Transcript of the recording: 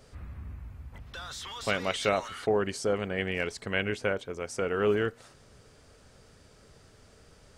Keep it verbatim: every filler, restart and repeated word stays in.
Plant my shot for four eighty-seven, aiming at his commander's hatch, as I said earlier.